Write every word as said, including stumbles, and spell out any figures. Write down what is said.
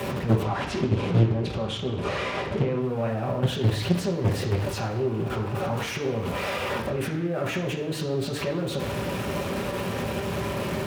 kiropraktik med Jyllands-Posten. Derudover er også skitserne til tegningen på auktion. Og ifølge auktionshjemmesiden, så skal man så